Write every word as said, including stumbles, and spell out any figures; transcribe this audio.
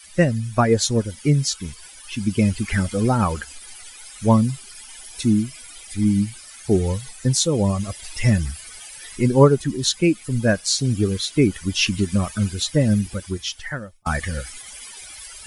Then, by a sort of instinct, she began to count aloud. One, two, three, four, and so on up to ten, in order to escape from that singular state which she did not understand, but which terrified her.